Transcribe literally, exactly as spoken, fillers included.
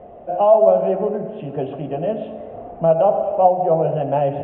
de oude revolutiegeschiedenis, maar dat valt jongens en meisjes